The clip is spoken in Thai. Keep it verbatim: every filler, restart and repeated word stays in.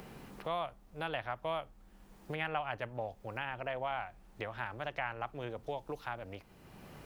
ก็นั่นแหละครับก็ไม่งั้นเราอาจจะบอกหัวหน้าก็ได้ว่าเดี๋ยวหามาตรการรับมือกับพวกลูกค้าแบบนี้